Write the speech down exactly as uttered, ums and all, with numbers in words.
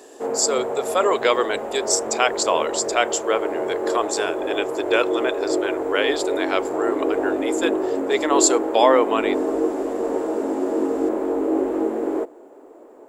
So the federal government gets tax dollars, tax revenue that comes in, and if the debt limit has been raised and they have room underneath it, they can also borrow money